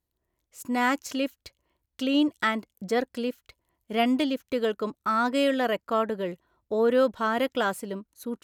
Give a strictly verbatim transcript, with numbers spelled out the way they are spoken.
Snatch lift, clean and jerk lift, രണ്ട് ലിഫ്റ്റുകൾക്കും ആകെയുള്ള റെക്കോർഡുകൾ ഓരോ ഭാര ക്ലാസിലും സൂക്ഷിച്ചിരിക്കുന്നു.